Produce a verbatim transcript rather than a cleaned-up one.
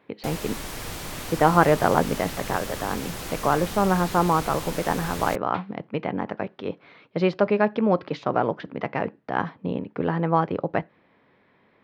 senkin pitää harjoitella, että miten sitä käytetään. Niin tekoälyssä on vähän sama, että alkuun pitää nähdä vaivaa, että miten näitä kaikkia. Ja siis toki kaikki muutkin sovellukset, mitä käyttää, niin kyllähän ne vaatii opettaa.